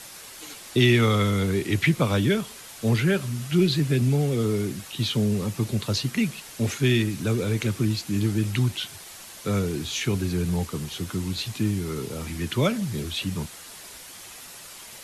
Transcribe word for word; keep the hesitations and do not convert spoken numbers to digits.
Et, euh, et puis par ailleurs, on gère deux événements euh, qui sont un peu contracycliques. On fait, là, avec la police, des levées de doute euh, sur des événements comme ceux que vous citez euh, à Rive-Étoile, mais aussi dans